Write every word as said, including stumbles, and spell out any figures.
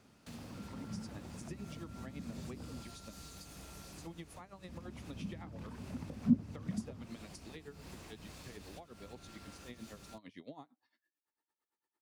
It stings your brain and awakens your senses. So when you finally emerge from the shower, thirty-seven minutes later, because you pay the water bill so you can stay in there as long as you want,